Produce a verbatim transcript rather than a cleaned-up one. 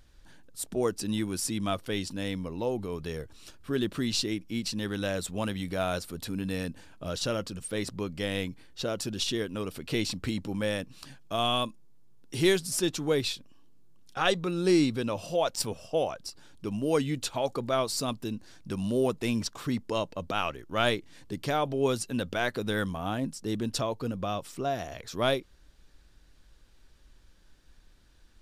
Sports and you will see my face, name, or logo there. Really appreciate each and every last one of you guys for tuning in. Uh, shout out to the Facebook gang. Shout out to the shared notification people, man. Um, here's the situation. I believe in the hearts of hearts, the more you talk about something, the more things creep up about it, right? The Cowboys, in the back of their minds, they've been talking about flags, right?